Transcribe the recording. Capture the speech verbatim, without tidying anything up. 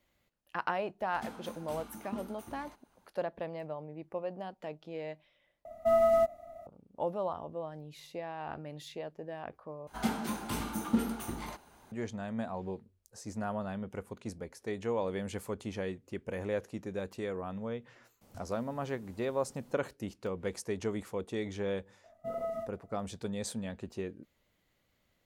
A aj tá akože umelecká hodnota, ktorá pre mňa je veľmi výpovedná, tak je oveľa, oveľa nižšia a menšia teda ako... Fotuješ najmä, alebo si známa najmä pre fotky z backstageov, ale viem, že fotíš aj tie prehliadky, teda tie runway. A zaujíma ma, že kde je vlastne trh týchto backstageových fotiek, že predpokladám, že to nie sú nejaké tie